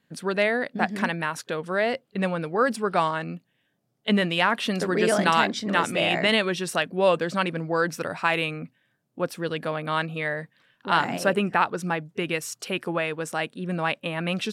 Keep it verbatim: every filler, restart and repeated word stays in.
words were there that mm-hmm. kind of masked over it. And then when the words were gone and then the actions the were just not, not made, there. Then it was just like, whoa, there's not even words that are hiding what's really going on here. Right. Um, so I think that was my biggest takeaway was like, even though I am anxious